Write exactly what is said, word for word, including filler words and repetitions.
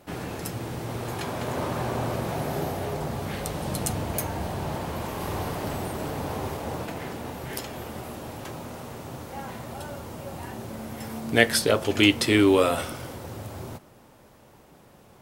Next step will be to uh,